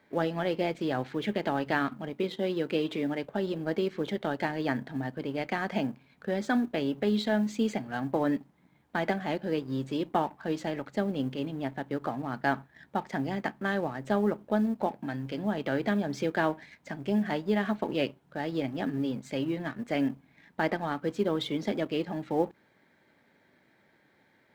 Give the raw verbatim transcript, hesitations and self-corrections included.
為我哋嘅自由付出嘅代價。我哋必須要記住，我哋虧欠嗰啲付出代價嘅人同埋佢哋嘅家庭。佢嘅心被悲傷撕成兩半。拜登喺佢嘅兒子博去世六週年紀念日發表講話㗎。博曾經喺特拉華州陸軍國民警衛隊擔任少校，曾經喺伊拉克服役。佢喺二零一五年死於癌症。拜登話佢知道損失有幾痛苦。